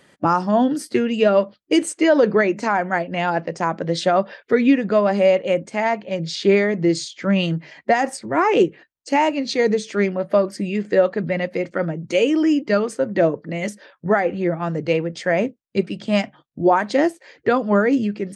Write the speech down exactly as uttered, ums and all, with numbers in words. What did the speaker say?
my home studio. It's still a great time right now at the top of the show for you to go ahead and tag and share this stream. That's right. Tag and share the stream with folks who you feel could benefit from a daily dose of dopeness right here on The Day with Trey. If you can't watch us, don't worry. You can